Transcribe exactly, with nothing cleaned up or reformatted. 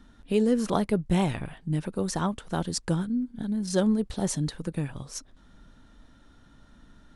He lives like a bear, never goes out without his gun, and is only pleasant with the girls.